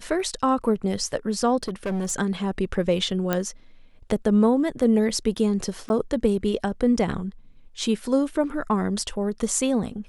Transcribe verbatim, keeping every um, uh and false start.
first awkwardness that resulted from this unhappy privation was that the moment the nurse began to float the baby up and down, she flew from her arms toward the ceiling,